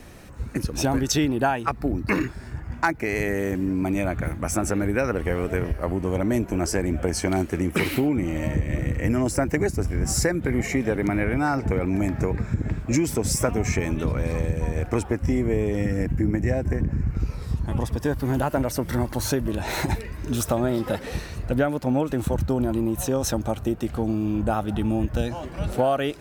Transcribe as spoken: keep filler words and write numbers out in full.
Insomma, siamo vicini, dai. Appunto, anche in maniera abbastanza meritata, perché avete avuto veramente una serie impressionante di infortuni e, e nonostante questo siete sempre riusciti a rimanere in alto e al momento giusto state uscendo. E prospettive più immediate? Le prospettive più immediate è andare sul prima possibile, giustamente. Abbiamo avuto molti infortuni all'inizio, siamo partiti con Davide Monte fuori,